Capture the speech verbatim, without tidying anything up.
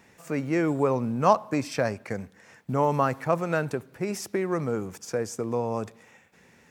For you will not be shaken, nor my covenant of peace be removed, says the Lord.